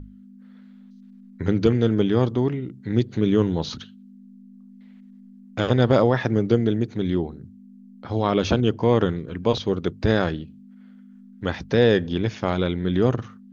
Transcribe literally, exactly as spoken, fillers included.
من ضمن المليار دول مية مليون مصري. انا بقى واحد من ضمن ال مية مليون. هو علشان يقارن الباسورد بتاعي محتاج يلف على المليار